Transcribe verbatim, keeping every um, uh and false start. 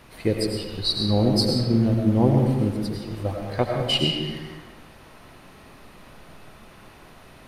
vierzig bis neunzehnhundertneunundfünfzig war Karachi